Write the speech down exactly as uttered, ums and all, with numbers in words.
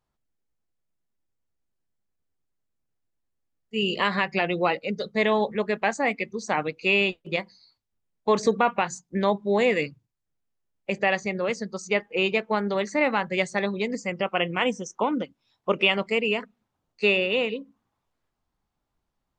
Sí, ajá, claro, igual. Ento- pero lo que pasa es que tú sabes que ella, por sus papás, no puede estar haciendo eso. Entonces ya, ella cuando él se levanta, ya sale huyendo y se entra para el mar y se esconde, porque ella no quería que él